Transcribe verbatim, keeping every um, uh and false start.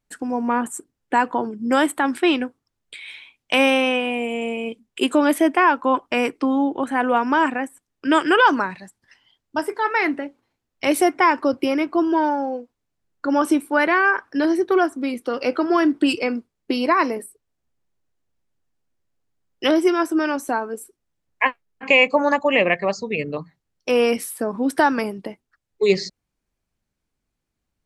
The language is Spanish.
es como más taco, no es tan fino. Eh, y con ese taco, eh, tú, o sea, lo amarras. No, no lo amarras. Básicamente, ese taco tiene como, como si fuera, no sé si tú lo has visto, es como en, pi- en pirales. No sé si más o menos sabes. Ah, que es como una culebra que va subiendo. Eso, justamente. Uy,